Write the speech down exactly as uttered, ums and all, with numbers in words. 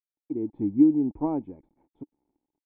to Union Project.